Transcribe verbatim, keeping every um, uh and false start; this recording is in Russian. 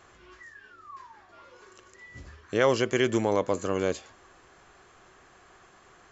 я уже передумала поздравлять